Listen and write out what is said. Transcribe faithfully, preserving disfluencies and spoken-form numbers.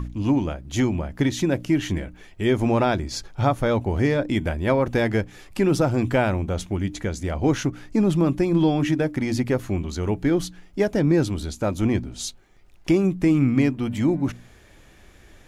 Lula, Dilma, Cristina Kirchner, Evo Morales, Rafael Correa e Daniel Ortega, que nos arrancaram das políticas de arroxo e nos mantêm longe da crise que afunda os europeus e até mesmo os Estados Unidos. Quem tem medo de Hugo